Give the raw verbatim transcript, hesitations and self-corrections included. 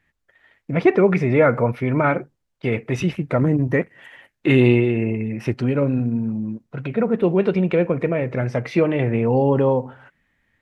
Imagínate vos que se llega a confirmar que específicamente eh, se estuvieron, porque creo que estos documentos tienen que ver con el tema de transacciones de oro